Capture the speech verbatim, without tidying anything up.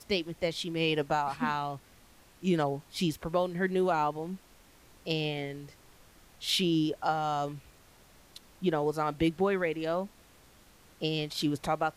statement that she made about how, you know, she's promoting her new album, and she, um, you know, was on Big Boy Radio, and she was talking about